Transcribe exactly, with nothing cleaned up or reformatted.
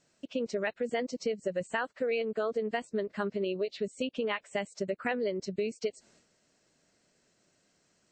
Speaking to representatives of a South Korean gold investment company which was seeking access to the Kremlin to boost its